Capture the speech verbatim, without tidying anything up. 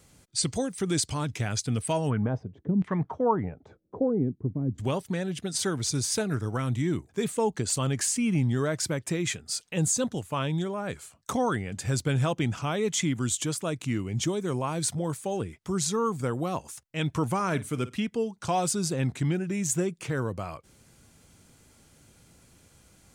Support for this podcast and the following message come from Corient. Corient provides wealth management services centered around you. They focus on exceeding your expectations and simplifying your life. Corient has been helping high achievers just like you enjoy their lives more fully, preserve their wealth, and provide for the people, causes, and communities they care about.